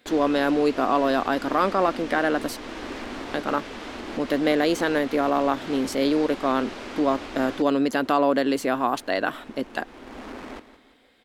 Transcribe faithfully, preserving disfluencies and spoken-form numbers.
Suomea ja muita aloja aika rankallakin kädellä tässä aikana, mutta meillä isännöintialalla niin se ei juurikaan tuo, tuonut mitään taloudellisia haasteita, että